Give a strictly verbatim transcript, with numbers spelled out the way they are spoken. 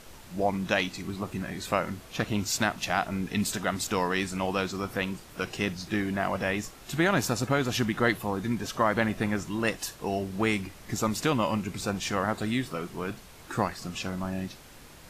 one date he was looking at his phone, checking Snapchat and Instagram stories and all those other things the kids do nowadays. To be honest, I suppose I should be grateful he didn't describe anything as lit or wig, because I'm still not one hundred percent sure how to use those words. Christ, I'm showing my age.